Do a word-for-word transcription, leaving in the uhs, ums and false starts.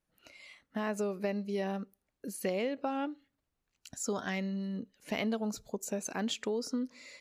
Also wenn wir selber so einen Veränderungsprozess anstoßen,